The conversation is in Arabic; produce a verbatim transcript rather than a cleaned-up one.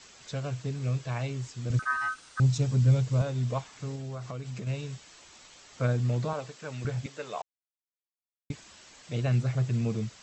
تشغل فيلم لو انت عايز وانت شايف قدامك بقى البحر وحواليك جناين. فالموضوع على فكرة مريح جدا للعقل، بعيد عن زحمة المدن.